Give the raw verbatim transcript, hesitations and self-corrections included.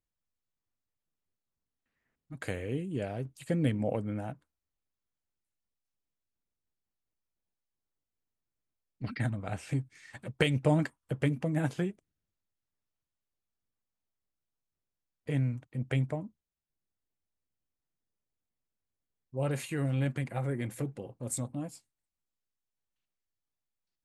Okay, yeah, you can name more than that. What kind of athlete? A ping pong, a ping pong athlete in in ping pong? What if you're an Olympic athlete in football? That's not nice.